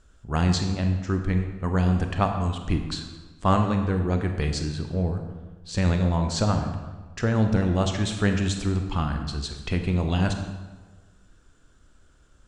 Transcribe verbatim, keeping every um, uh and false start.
rising and drooping around the topmost peaks, fondling their rugged bases, or, sailing alongside, trailed their lustrous fringes through the pines as if taking a last